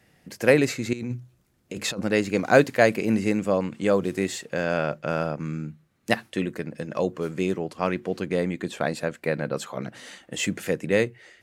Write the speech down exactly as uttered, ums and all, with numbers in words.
de trailers gezien. Ik zat naar deze game uit te kijken in de zin van... Yo, dit is uh, um, ja, natuurlijk een, een open wereld Harry Potter game. Je kunt Zwijncijfer kennen. Dat is gewoon een, een super vet idee.